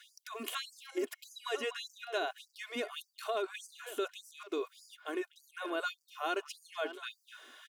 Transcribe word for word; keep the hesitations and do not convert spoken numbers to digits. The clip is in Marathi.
तुमचा इतका मजेदार होता, की मी अख्खा आयुष्य हसतच होतो आणि त्यानं मला फार छान वाटलं.